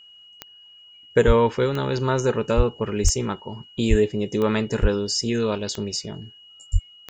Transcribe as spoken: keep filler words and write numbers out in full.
Pero fue una vez más derrotado por Lisímaco y definitivamente reducido a la sumisión.